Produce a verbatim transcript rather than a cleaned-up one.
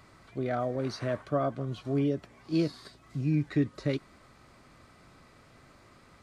we always have problems with. If you could take